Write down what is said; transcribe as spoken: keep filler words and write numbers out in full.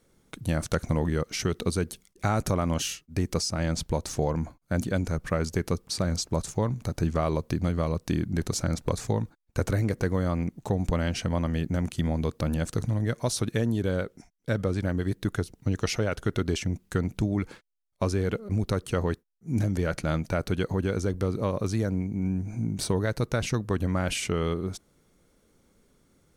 nyelvtechnológia, sőt, az egy általános data science platform, egy enterprise data science platform, tehát egy vállalati, nagyvállalati data science platform, tehát rengeteg olyan komponense van, ami nem kimondottan nyelvtechnológia. Az, hogy ennyire ebbe az irányba vittük, ez mondjuk a saját kötődésünkön túl azért mutatja, hogy nem véletlen. Tehát, hogy, hogy ezekben az, az ilyen szolgáltatásokban, hogy a más